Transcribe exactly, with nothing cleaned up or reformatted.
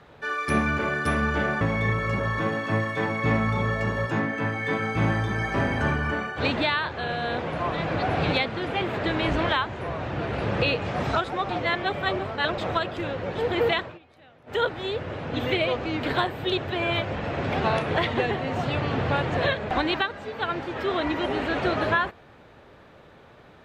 Les gars, euh, il y a deux elfes de maison là. Et franchement, Kylian Murphy, je crois que je préfère Toby. Il fait grave flipper. Grave, il a des yeux, mon pote. On est parti faire un petit tour au niveau des autographes.